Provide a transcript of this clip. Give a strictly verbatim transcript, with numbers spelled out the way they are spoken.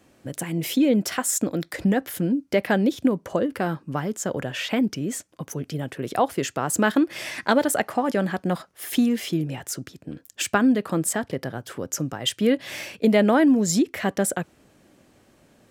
Mit seinen vielen Tasten und Knöpfen, der kann nicht nur Polka, Walzer oder Shanties, obwohl die natürlich auch viel Spaß machen, aber das Akkordeon hat noch viel, viel mehr zu bieten. Spannende Konzertliteratur zum Beispiel. In der Neuen Musik hat das Akkordeon